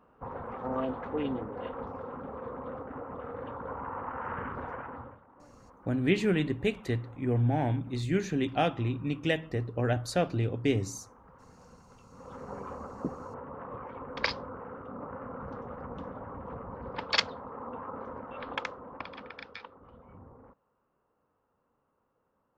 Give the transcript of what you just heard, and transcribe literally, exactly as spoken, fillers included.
and cleaning it. When visually depicted, your mom is usually ugly, neglected, or absurdly obese.